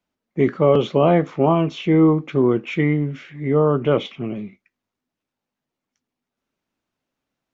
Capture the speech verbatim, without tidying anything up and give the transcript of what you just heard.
Because life wants you to achieve your destiny.